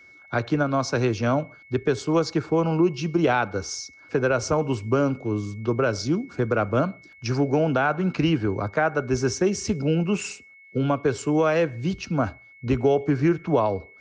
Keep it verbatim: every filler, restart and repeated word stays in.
aqui na nossa região de pessoas que foram ludibriadas. A Federação dos Bancos do Brasil, FEBRABAN, divulgou um dado incrível. A cada dezesseis segundos, uma pessoa é vítima de golpe virtual.